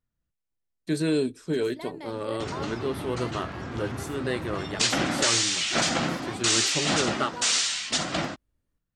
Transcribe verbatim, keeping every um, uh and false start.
就是会有一种呃，我们都说的嘛，人是那个羊群效应嘛，就是会冲着大。